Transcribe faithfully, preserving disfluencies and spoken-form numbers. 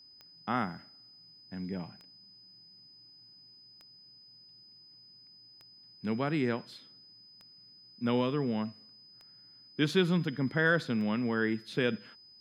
I am God. Nobody else. No other one. This isn't the comparison one where he said,